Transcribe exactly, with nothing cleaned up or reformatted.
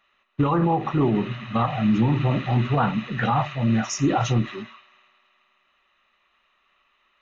Florimond Claude war ein Sohn von Antoine, Graf von Mercy-Argenteau.